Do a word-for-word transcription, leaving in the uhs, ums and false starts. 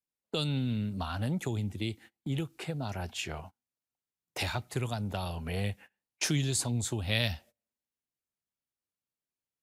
어떤 많은 교인들이 이렇게 말하죠. 대학 들어간 다음에 주일 성수해.